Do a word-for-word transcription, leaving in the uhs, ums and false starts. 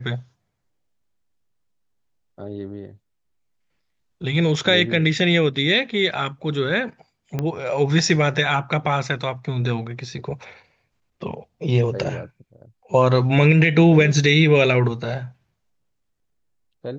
पे। हाँ ये भी है। लेकिन उसका ये एक भी है। कंडीशन ये होती है कि आपको जो है, वो ऑब्वियस सी बात है, आपका पास है तो आप क्यों दोगे किसी को। तो ये होता सही है। बात है यार। और मंडे टू चलो। वेंसडे ही वो अलाउड होता है। चल